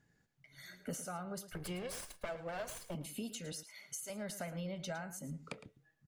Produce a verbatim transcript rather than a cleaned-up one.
The song was produced by West and features singer Syleena Johnson.